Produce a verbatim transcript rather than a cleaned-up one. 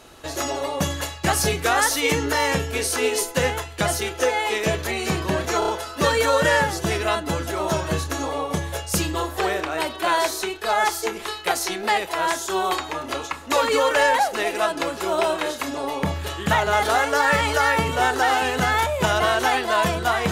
Casi, casi me quisiste, casi te querido yo. No llores, negra, no llores, no. Si no fuera el casi, casi, casi me casó con Dios. No llores, negra, no llores, no. La la la la la la la la.